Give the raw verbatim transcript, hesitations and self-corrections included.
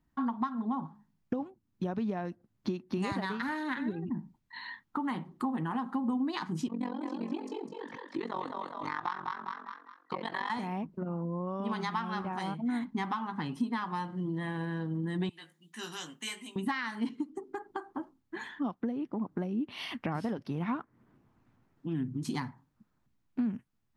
Băng đóng băng đúng không? Đúng. Giờ bây giờ chị chị nghĩ Nhà lại nào đi. à, Cái à. gì? Câu này câu phải nói là câu đố mẹo thì chị mới nhớ, chị mới biết chứ. Chị biết rồi, nhà băng băng băng. Công nhận đấy. Xác luôn. Nhưng mà nhà băng là Hay phải đó. nhà băng là phải khi nào mà ờ, mình được thừa hưởng tiền thì mới ra chứ. Hợp lý, cũng hợp lý. Rồi tới lượt chị đó. Ừ, chị à. Ừ.